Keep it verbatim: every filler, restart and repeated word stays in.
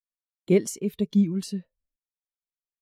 Gældseftergivelse.